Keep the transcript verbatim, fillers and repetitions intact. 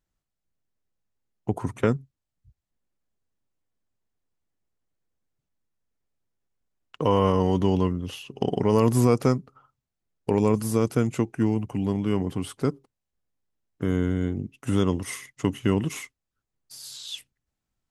okurken. Aa, o da olabilir. O- Oralarda zaten oralarda zaten çok yoğun kullanılıyor motosiklet. Ee, güzel olur. Çok iyi olur.